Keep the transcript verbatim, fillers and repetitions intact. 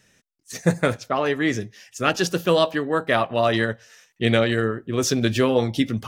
That's probably a reason. It's not just to fill up your workout while you're, you know, you're, you're listening to Joel and keeping